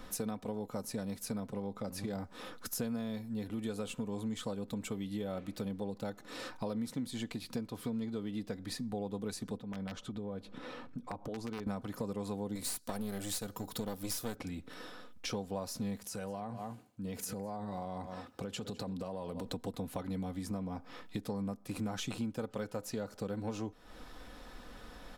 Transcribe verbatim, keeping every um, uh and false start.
Chcená provokácia, nechcená provokácia, chcené, nech ľudia začnú rozmýšľať o tom, čo vidia, aby to nebolo tak. Ale myslím si, že keď tento film niekto vidí, tak by si bolo dobre si potom aj naštudovať a pozrieť napríklad rozhovory s pani režisérkou, ktorá vysvetlí, čo vlastne chcela, nechcela a prečo to tam dala, lebo to potom fakt nemá význam a je to len na tých našich interpretáciách, ktoré môžu